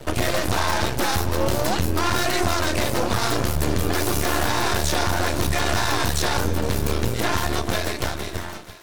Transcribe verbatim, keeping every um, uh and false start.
porque le falta marihuana que fumar. La cucaracha, la cucaracha, ya no puede caminar.